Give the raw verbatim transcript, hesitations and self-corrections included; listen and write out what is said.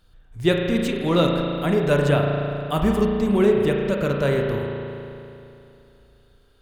व्यक्तीची ओळख आणि दर्जा अभिवृत्तीमुळे व्यक्त करता येतो.